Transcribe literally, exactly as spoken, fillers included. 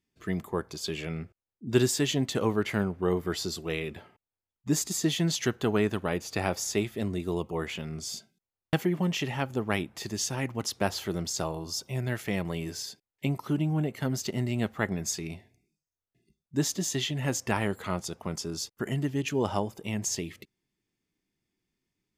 Supreme Court decision. The decision to overturn Roe versus Wade. This decision stripped away the rights to have safe and legal abortions. Everyone should have the right to decide what's best for themselves and their families, including when it comes to ending a pregnancy. This decision has dire consequences for individual health and safety.